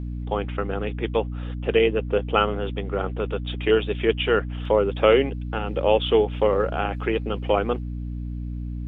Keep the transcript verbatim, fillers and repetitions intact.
point for many people today that the planning has been granted. It secures the future for the town and also for uh, creating employment.